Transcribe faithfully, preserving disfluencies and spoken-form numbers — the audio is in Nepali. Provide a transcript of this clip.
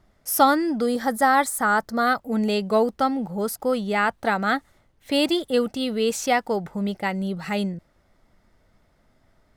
सन् दुई हजार सातमा उनले गौतम घोषको यात्रामा फेरि एउटी वेश्याको भूमिका निभाइन्।